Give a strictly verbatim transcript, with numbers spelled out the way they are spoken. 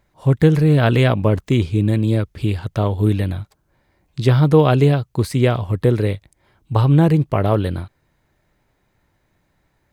Hotel ᱨᱮ ᱟᱞᱮᱭᱟᱜ ᱵᱟᱹᱲᱛᱤ ᱦᱤᱱᱟᱹᱼᱱᱤᱭᱟᱹ ᱯᱷᱤ ᱦᱟᱛᱟᱣ ᱦᱩᱭ ᱞᱮᱱᱟ ᱡᱟᱦᱟᱸ ᱫᱚ ᱟᱞᱮᱭᱟᱜ ᱠᱩᱥᱤᱭᱟᱜ ᱦᱳᱴᱮᱞ ᱨᱮ ᱵᱷᱟᱵᱽᱱᱟ ᱨᱮᱧ ᱯᱟᱲᱟᱣ ᱞᱮᱱᱟ ᱾